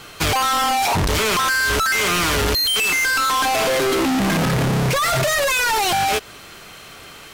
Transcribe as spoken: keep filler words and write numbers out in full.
Cocomelon!